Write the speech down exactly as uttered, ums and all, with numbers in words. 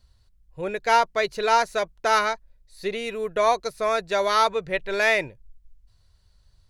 हुनका पछिला सप्ताह श्री रुडॉक सँ जवाब भेटलनि।